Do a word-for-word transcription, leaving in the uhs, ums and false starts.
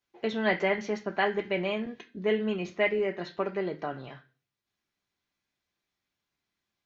És una agència estatal dependent del Ministeri de Transport de Letònia.